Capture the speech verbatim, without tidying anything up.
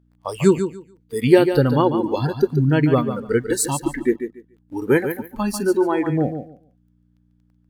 ஐயோ, தெரியாதனமா ஒரு வாரத்துக்கு முன்னாடி வாங்கின பிரெட்டை சாப்பிட்டுட்டு ஒருவேளை ஃபுட் பாய்சன் எதுவும் ஆயிடுமோ?